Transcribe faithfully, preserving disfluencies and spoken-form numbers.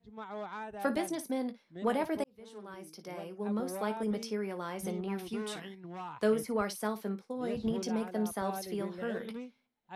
For businessmen, whatever they visualize today will most likely materialize in near future. Those who are self-employed need to make themselves feel heard.